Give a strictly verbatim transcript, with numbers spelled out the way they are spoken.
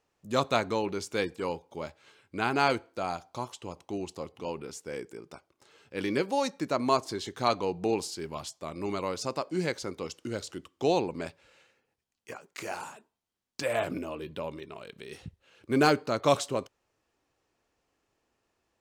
ja tämä Golden State-joukkue, nämä näyttää kaksituhattakuusitoista Golden Stateilta. Eli ne voitti tämän matsin Chicago Bullsia vastaan numeroi sata yhdeksäntoista yhdeksänkymmentäkolme, ja god damn, ne oli dominoivia. Ne näyttää kaksituhatta